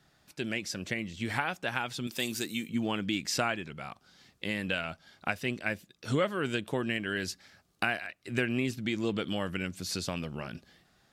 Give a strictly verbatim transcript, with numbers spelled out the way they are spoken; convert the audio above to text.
to make some changes. You have to have some things that you, you want to be excited about. And uh, I think I, whoever the coordinator is, I, there needs to be a little bit more of an emphasis on the run.